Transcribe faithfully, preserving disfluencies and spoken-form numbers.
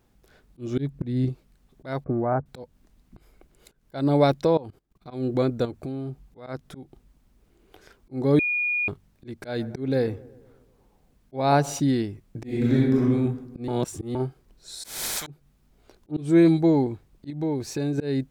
Nzoe kpiri kpakuru wato kana wato angba dankun watu ngo lika idole wasie nzoe mbo ibo senze